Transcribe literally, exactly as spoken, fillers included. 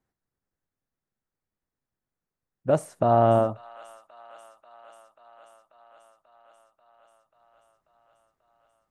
بس ف